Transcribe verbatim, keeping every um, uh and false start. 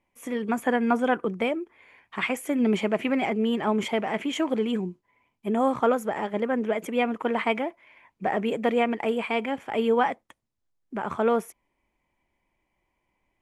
بس مثلا نظرة لقدام هحس ان مش هيبقى في بني ادمين او مش هيبقى في شغل ليهم، ان هو خلاص بقى غالبا دلوقتي بيعمل كل حاجة، بقى بيقدر يعمل اي حاجة في اي وقت، بقى خلاص.